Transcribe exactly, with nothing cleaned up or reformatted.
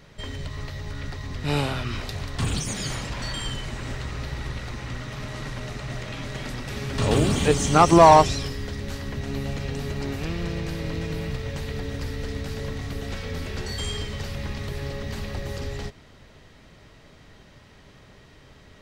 Um... Oh, it's not lost.